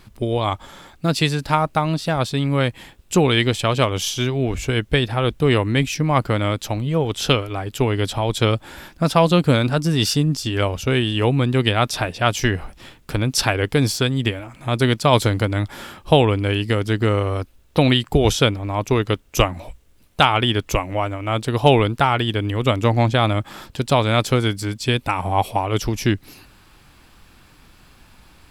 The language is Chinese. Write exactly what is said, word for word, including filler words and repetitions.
波啊。那其实他当下是因为做了一个小小的失误，所以被他的队友 Mick Schumacher 呢从右侧来做一个超车。那超车可能他自己心急了，所以油门就给他踩下去，可能踩得更深一点了。那这个造成可能后轮的一个这个动力过剩，然后做一个转大力的转弯哦。那这个后轮大力的扭转状况下呢，就造成他车子直接打滑滑了出去。